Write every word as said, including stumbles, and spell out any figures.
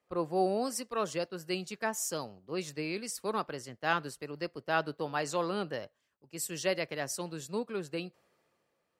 aprovou onze projetos de indicação. Dois deles foram apresentados pelo deputado Tomás Holanda, o que sugere a criação dos núcleos de